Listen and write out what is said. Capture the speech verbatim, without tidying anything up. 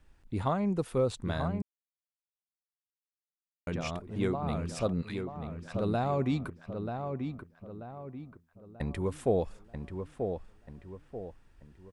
Behind the first man, the opening suddenly opening, and a loud eager, and a loud eager, and a loud eager, into a fourth, into a fourth, into a fourth, into a